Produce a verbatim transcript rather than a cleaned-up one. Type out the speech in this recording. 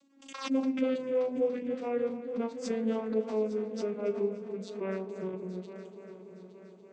Nach zehn Jahren Pause, sein Album und zwei Aufnahmen.